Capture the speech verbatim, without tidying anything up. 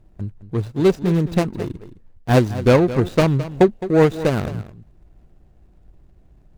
was listening intently, as though for some hoped-for sound.